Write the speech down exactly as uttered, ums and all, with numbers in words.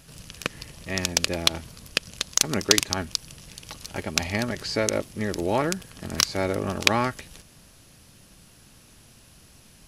and uh, having a great time. I got my hammock set up near the water, and I sat out on a rock.